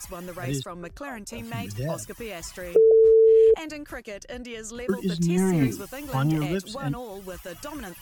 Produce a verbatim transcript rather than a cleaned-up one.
won the race from McLaren teammate Oscar Piastri. And in cricket, India's levelled the Test series with England at one all with a dominant